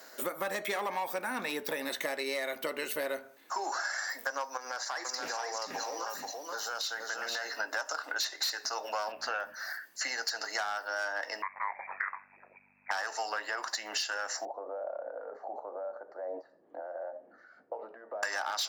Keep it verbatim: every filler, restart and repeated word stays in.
W- wat heb je allemaal gedaan in je trainerscarrière tot dusver? Oeh, ik ben op mijn vijftien al uh, begonnen, begonnen. Dus, dus ik ben nu negenendertig. Dus ik zit uh, onderhand uh, vierentwintig jaar uh, in ja, heel veel uh, jeugdteams uh, vroeger, uh, vroeger uh, getraind. Uh, op de duur bij uh, A C